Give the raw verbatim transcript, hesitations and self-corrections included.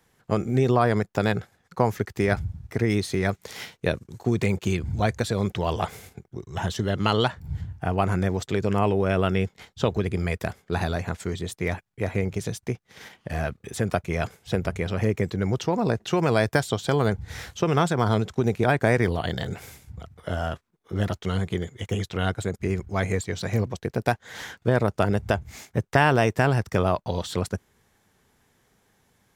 on niin laajamittainen konflikti ja kriisi ja, ja kuitenkin, vaikka se on tuolla vähän syvemmällä vanhan Neuvostoliiton alueella, niin se on kuitenkin meitä lähellä ihan fyysisesti ja, ja henkisesti. Sen takia, sen takia se on heikentynyt, mutta Suomella, Suomella ei tässä ole sellainen, Suomen asemahan on nyt kuitenkin aika erilainen ää, verrattuna johonkin ehkä historian aikaisempiin vaiheisiin, jossa helposti tätä verrataan, että, että täällä ei tällä hetkellä ole sellaista